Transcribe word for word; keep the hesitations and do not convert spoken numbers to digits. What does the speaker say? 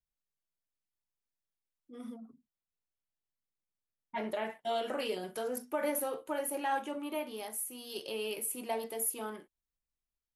Ujú. Va a entrar todo el ruido. Entonces, por eso, por ese lado yo miraría si, eh, si la habitación